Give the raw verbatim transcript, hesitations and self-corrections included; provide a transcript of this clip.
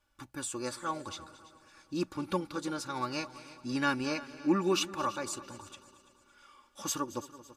부패 속에 살아온 것인가? 이 분통 터지는 상황에 이남이의 울고 싶어라가 있었던 거죠. 호소록